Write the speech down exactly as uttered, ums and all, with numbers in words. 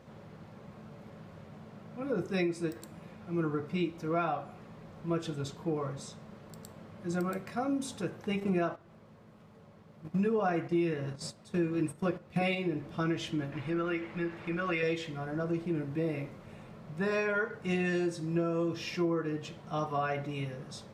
One of the things that I'm going to repeat throughout much of this course is that when it comes to thinking up new ideas to inflict pain and punishment and humili humiliation on another human being, there is no shortage of ideas.